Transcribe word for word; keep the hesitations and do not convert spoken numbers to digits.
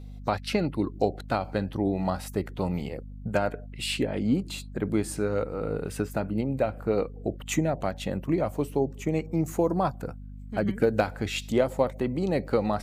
pacientul opta pentru mastectomie, dar și aici trebuie să, să stabilim dacă opțiunea pacientului a fost o opțiune informată. Adică dacă știa foarte bine că